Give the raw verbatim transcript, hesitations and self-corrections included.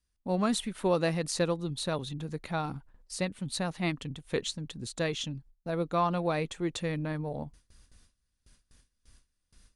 Almost before they had settled themselves into the car, sent from Southampton to fetch them to the station, they were gone away to return no more.